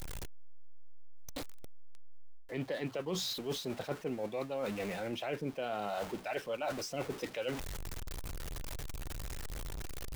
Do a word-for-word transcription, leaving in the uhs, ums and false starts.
انت انت بص بص انت خدت الموضوع ده، يعني انا مش عارف انت كنت عارف ولا لا، بس انا كنت اتكلمت